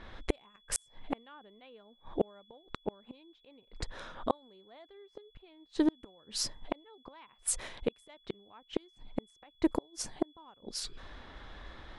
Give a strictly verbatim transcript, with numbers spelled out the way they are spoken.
The axe, and not a nail, or a bolt, or hinge in it, only leathers and pins to the doors, and no glass, except in watches, and spectacles, and bottles.